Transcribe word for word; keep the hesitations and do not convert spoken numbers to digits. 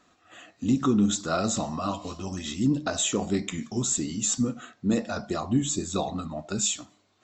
L'iconostase en marbre d'origine a survécu au séisme mais a perdu ses ornementations.